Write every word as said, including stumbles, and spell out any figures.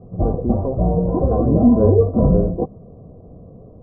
the people, I mean the, the